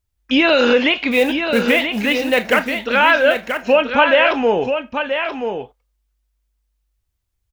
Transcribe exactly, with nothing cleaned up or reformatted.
Ihre Reliquien Ihre befinden Reliquien sich in der Kathedrale von Palermo. Von Palermo.